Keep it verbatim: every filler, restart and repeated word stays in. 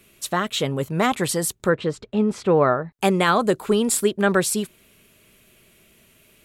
Satisfaction with mattresses purchased in-store. And now the Queen Sleep Number C